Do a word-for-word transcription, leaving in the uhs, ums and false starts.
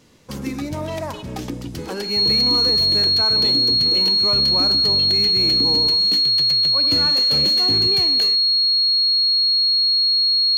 Divino era, alguien vino a despertarme, entró al cuarto y dijo: oye, vale, todavía está durmiendo.